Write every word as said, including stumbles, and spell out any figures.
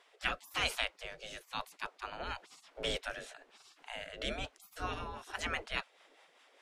逆再生っていう技術を使ったのもビートルズ、えー、リミックスを初めてやっ